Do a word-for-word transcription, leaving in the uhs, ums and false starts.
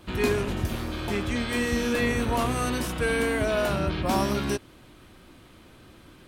Dude, did you really want to stir up all of this?